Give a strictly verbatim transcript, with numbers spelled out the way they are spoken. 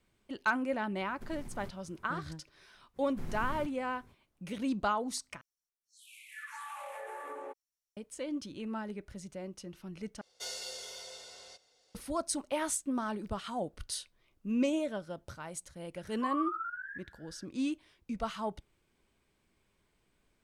Angela Merkel zweitausendacht mhm. und Dalia Grybauskaja, die ehemalige Präsidentin von Litauen, bevor zum ersten Mal überhaupt mehrere Preisträgerinnen mit großem I überhaupt